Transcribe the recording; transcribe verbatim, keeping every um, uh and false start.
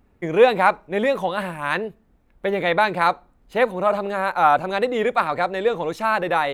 ถึงเรื่องครับในเรื่องของอาหารเป็นยังไงบ้างครับเชฟของเราทำงานทำงานได้ดีหรือเปล่าครับในเรื่องของรสชาติใด